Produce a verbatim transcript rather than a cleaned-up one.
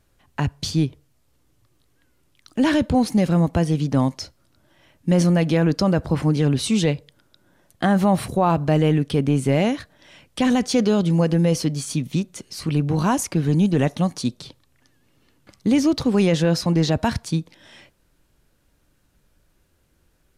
À pied. La réponse n'est vraiment pas évidente, mais on n'a guère le temps d'approfondir le sujet. Un vent froid balaie le quai désert, car la tiédeur du mois de mai se dissipe vite sous les bourrasques venues de l'Atlantique. Les autres voyageurs sont déjà partis,